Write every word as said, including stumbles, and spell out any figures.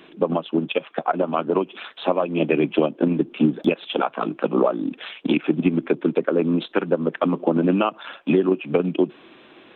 በማስወንጨፍ ከዓለም ሀገሮች ሰባኛ ደረጃዋን እንድትይዝ ያስችላታል ተብሏል። የኢፌዴሪ ምክትል ጠቅላይ ሚኒስትር ደመቀ መኮንንና ሌሎች በእንጦጦ